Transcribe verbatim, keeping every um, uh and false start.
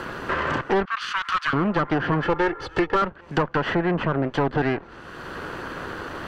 এরপর শ্রদ্ধা জানান জাতীয় সংসদের স্পিকার ডক্টর শিরীন শারমিন চৌধুরী।